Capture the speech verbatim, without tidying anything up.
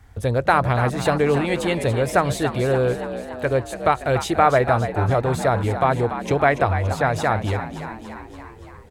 整个大盘还是相对弱势，因为今天整个上市跌了这个八呃七八百档股票都下跌，八九九百档下下跌。